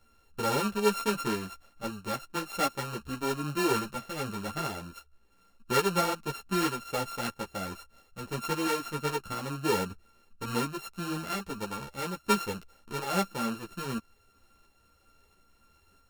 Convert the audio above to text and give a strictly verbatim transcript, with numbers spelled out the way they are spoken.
but owing to the centuries of desperate suffering the people have endured at the hands of the Hans, they developed a spirit of self-sacrifice and considerations of the common good that made the scheme applicable and efficient in all forms of human